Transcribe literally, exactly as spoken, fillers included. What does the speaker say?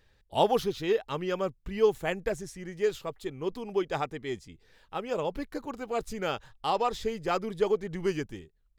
অবশেষে আমি আমার প্রিয় ফ্যান্টাসি সিরিজের সবচেয়ে নতুন বইটা হাতে পেয়েছি! আমি আর অপেক্ষা করতে পারছি না আবার সেই জাদুর জগতে ডুবে যেতে।